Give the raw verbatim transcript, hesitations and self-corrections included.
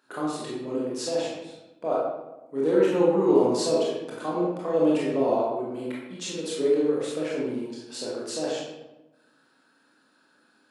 constitute one of its sessions. But where there is no rule on the subject, the common parliamentary law would make each of its regular or special meetings a separate session.